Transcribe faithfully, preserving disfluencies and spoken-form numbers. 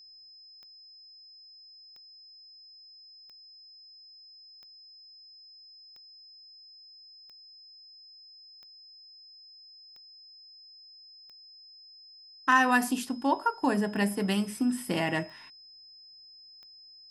Ah, eu assisto pouca coisa, pra ser bem sincera.